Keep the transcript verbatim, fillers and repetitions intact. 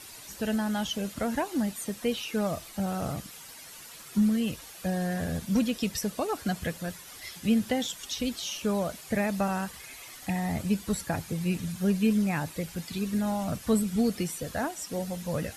сторона нашої програми – це те, що ми, будь-який психолог, наприклад, він теж вчить, що треба відпускати, вивільняти, потрібно позбутися, да, свого болю.